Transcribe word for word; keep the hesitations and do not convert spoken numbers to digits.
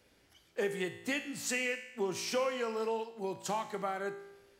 If you didn't see it, we'll show you a little. We'll talk about it.